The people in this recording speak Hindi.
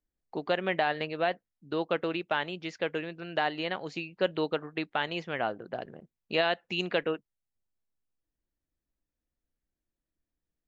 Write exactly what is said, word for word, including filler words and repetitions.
कुकर में डालने के बाद दो कटोरी पानी, जिस कटोरी में तुमने दाल लिया ना उसी की कर दो कटोरी पानी इसमें डाल दो दाल में, या तीन कटोरी।